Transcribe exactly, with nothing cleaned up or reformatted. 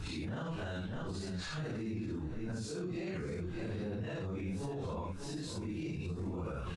She now planned was entirely new and so daring that it had never been thought of since the beginning of the world.